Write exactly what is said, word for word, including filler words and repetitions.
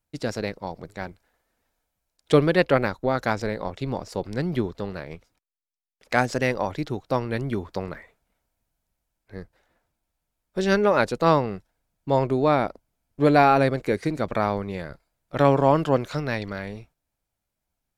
ที่จะแสดงออกเหมือนกันจนไม่ได้ตระหนักว่าการแสดงออกที่เหมาะสมนั้นอยู่ตรงไหนการแสดงออกที่ถูกต้องนั้นอยู่ตรงไหนนะเพราะฉะนั้นเราอาจจะต้องมองดูว่าเวลาอะไรมันเกิดขึ้นกับเราเนี่ยเราร้อนรนข้างในไหม